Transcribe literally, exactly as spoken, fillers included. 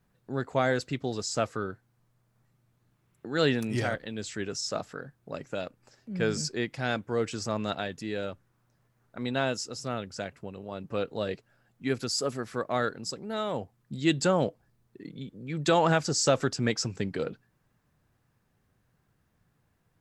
requires people to suffer, really an entire yeah. industry to suffer like that, because mm-hmm. it kind of broaches on the idea. I mean, that's it's not an exact one-to-one, but like you have to suffer for art, and it's like, no, you don't. You don't have to suffer to make something good.